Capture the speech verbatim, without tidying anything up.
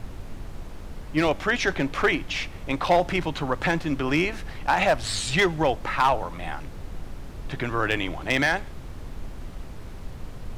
You know, a preacher can preach and call people to repent and believe. I have zero power, man, to convert anyone. Amen?